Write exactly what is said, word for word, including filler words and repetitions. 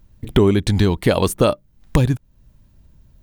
ടോയ്ലറ്റിന്റെ ഒക്കെ അവസ്ഥ പരി